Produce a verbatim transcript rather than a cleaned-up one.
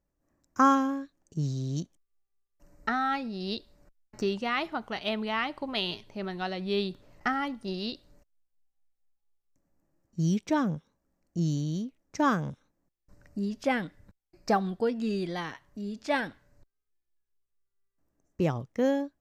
A姨. A姨, chị gái hoặc là em gái của mẹ thì mình gọi là gì? A姨.姨丈,姨丈.姨丈, chồng của dì là姨丈. Biểu cơ,